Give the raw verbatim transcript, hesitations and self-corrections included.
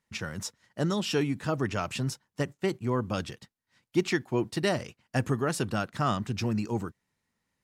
Insurance, and they'll show you coverage options that fit your budget. Get your quote today at Progressive dot com to join the over